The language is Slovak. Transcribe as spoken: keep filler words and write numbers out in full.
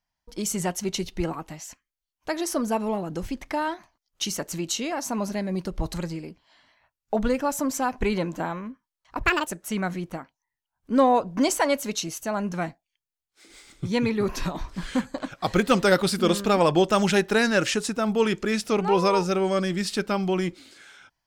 ísť si zacvičiť pilates. Takže som zavolala do fitka, či sa cvičí a samozrejme mi to potvrdili. Obliekla som sa, prídem tam a pán recepcií ma víta. No, dnes sa necvičí, ste len dve. Je mi ľúto. A pritom, tak ako si to rozprávala, bol tam už aj tréner, všetci tam boli, priestor no. bol zarezervovaný, vy ste tam boli.